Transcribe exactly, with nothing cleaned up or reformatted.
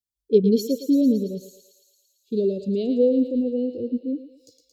eben nicht so fühlen, also dass viele Leute mehr wollen von der Welt irgendwie.